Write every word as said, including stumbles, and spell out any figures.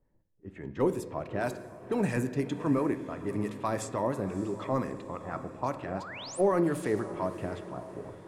If you enjoyed this podcast, don't hesitate to promote it by giving it five stars and a little comment on Apple Podcasts or on your favorite podcast platform.